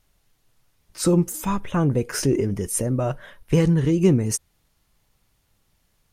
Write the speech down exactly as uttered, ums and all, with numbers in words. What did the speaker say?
Zum Fahrplanwechsel im Dezember werden regelmäßig